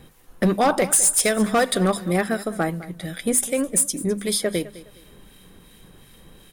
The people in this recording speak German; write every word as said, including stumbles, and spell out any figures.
Im Ort existieren heute noch mehrere Weingüter, Riesling ist die übliche Rebsorte.